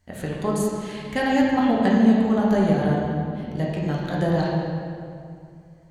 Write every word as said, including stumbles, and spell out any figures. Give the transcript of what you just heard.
في القدس كان يطمح أن يكون طياراً، لكن القدر